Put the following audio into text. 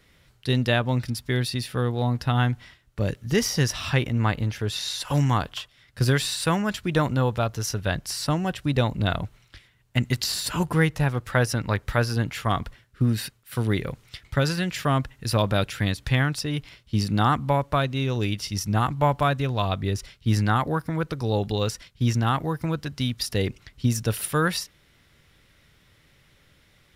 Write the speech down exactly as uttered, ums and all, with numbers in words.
Didn't dabble in conspiracies for a long time, but this has heightened my interest so much because there's so much we don't know about this event, so much we don't know. And it's so great to have a president like President Trump who's for real. President Trump is all about transparency. He's not bought by the elites. He's not bought by the lobbyists. He's not working with the globalists. He's not working with the deep state. He's the first